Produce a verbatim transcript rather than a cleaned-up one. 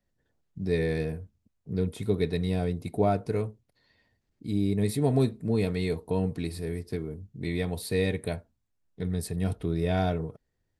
de, de un chico que tenía veinticuatro y nos hicimos muy, muy amigos, cómplices, ¿viste? Vivíamos cerca, él me enseñó a estudiar,